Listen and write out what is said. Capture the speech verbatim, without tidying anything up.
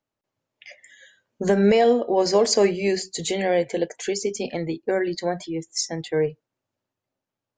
The mill was also used to generate electricity in the early twentieth century.